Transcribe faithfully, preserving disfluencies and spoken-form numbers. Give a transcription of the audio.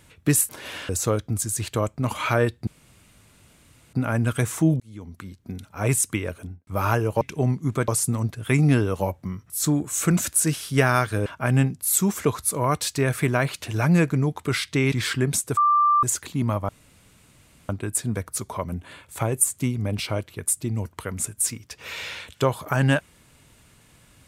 Bis sollten sie sich dort noch halten. Ein Refugium bieten, Eisbären, Walross umübergossen und Ringelrobben. Zu fünfzig Jahre einen Zufluchtsort, der vielleicht lange genug besteht, die schlimmste des Klimawandels hinwegzukommen, falls die Menschheit jetzt die Notbremse zieht. Doch eine